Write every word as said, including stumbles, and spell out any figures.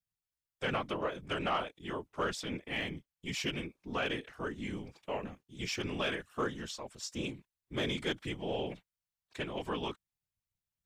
they're not the right, they're not your person, and you shouldn't let it hurt you, or no, you shouldn't let it hurt your self-esteem. Many good people can overlook